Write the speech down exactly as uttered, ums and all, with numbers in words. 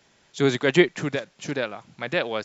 So as you graduate through that through that lah. My dad was